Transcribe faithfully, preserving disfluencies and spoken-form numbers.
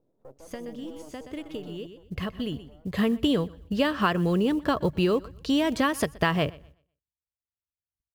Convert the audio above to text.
संगीत सत्र के लिए ढपली, घंटियों या हारमोनियम का उपयोग किया जा सकता है।